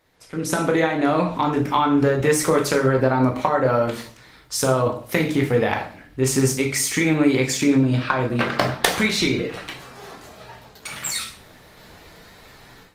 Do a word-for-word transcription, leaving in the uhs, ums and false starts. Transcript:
from somebody I know on the on the Discord server that I'm a part of. So thank you for that. This is extremely, extremely highly appreciated.